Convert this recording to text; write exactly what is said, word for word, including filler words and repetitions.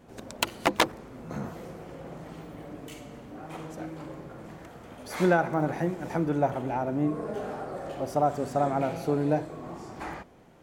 بسم الله الرحمن الرحيم. الحمد لله رب العالمين والصلاة والسلام على رسول الله